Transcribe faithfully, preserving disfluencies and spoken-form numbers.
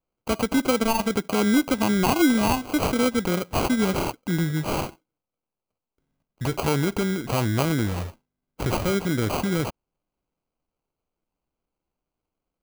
dat de titel dragen De Kronieken van Narnia, geschreven door C S Lewis. De Kronieken van Narnia, geschreven door C S